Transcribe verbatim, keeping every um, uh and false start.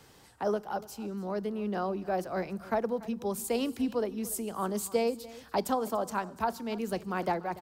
I look up to you more than you know. You guys are incredible people, same people that you see on a stage. I tell this all the time. Pastor Mandy's like my direct